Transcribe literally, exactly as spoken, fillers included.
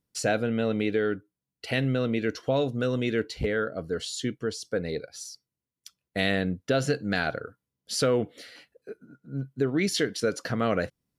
seven millimeter, ten millimeter, twelve millimeter tear of their supraspinatus. And does it matter? So the research that's come out, I